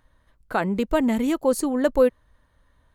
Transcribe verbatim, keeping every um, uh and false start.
கண்டிப்பா நெறைய கொசு உள்ள போய்